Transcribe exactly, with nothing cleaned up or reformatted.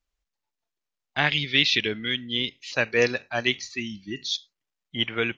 Arrivés chez le meunier Sabel Alexeïvitch, ils veulent